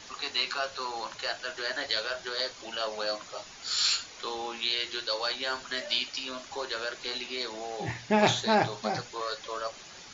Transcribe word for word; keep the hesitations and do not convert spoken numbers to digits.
उनके देखा तो उनके अंदर जो है ना जगर जो है फूला हुआ है उनका। तो ये जो दवाइयाँ हमने दी थी उनको जगर के लिए वो उससे तो मतलब थोड़ा